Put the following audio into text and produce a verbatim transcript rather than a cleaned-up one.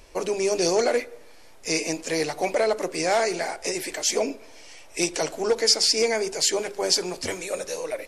de un millón de dólares eh, entre la compra de la propiedad y la edificación, y calculo que esas cien habitaciones pueden ser unos tres millones de dólares.